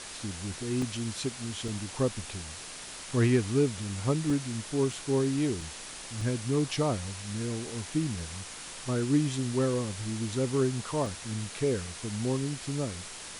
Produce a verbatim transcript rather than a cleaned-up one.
with age and sickness and decrepitude, for he had lived an hundred and fourscore years, and had no child, male or female, by reason whereof he was ever in cart and care from morning to night,